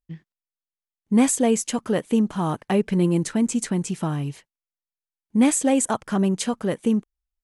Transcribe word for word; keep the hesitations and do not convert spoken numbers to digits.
Nestlé's chocolate theme park opening in twenty twenty-five. Nestlé's upcoming chocolate theme